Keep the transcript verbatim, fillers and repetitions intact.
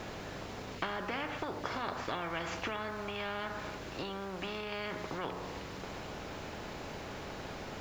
Are there food courts or restaurants near Imbiah Road?